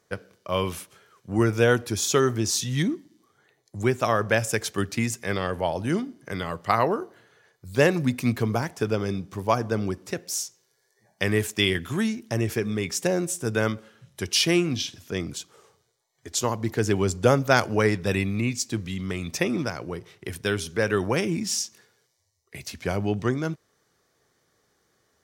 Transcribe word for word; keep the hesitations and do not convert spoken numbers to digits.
of we're there to service you with our best expertise and our volume and our power. Then we can come back to them and provide them with tips. And if they agree and if it makes sense to them to change things, it's not because it was done that way that it needs to be maintained that way. If there's better ways, A T P I will bring them.